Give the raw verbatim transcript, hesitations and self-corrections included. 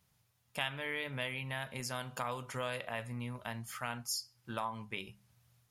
Camere Marina is on Cowdroy Avenue and fronts Long Bay.